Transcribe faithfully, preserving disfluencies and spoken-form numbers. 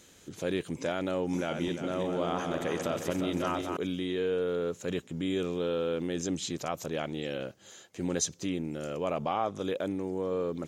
الفريق متاعنا وملاعبيتنا، واحنا كإطار فني نعرف اللي فريق كبير ما يلزمش يتعثر يعني في مناسبتين ورا بعض، لأنه